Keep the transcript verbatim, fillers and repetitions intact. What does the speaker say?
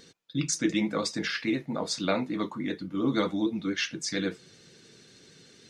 Kriegsbedingt aus den Städten aufs Land evakuierte Bürger wurden durch spezielle